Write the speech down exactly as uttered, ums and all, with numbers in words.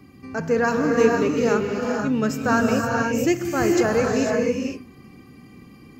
ਅਤੇ ਰਾਹੁਲ ਦੇਵ ਨੇ ਕਿਹਾ ਕਿ ਮਸਤਾਨੇ ਸਿੱਖ ਭਾਈਚਾਰੇ ਦੀ